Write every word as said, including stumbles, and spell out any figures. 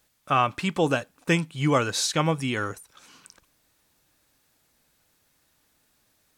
uh, people that think you are the scum of the earth